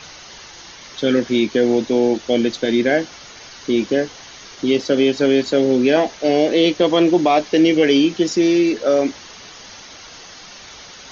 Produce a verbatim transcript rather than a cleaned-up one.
चलो ठीक है, वो तो कॉलेज कर ही रहा है। ठीक है, ये सब ये सब ये सब हो गया। अ, एक अपन को बात करनी पड़ेगी किसी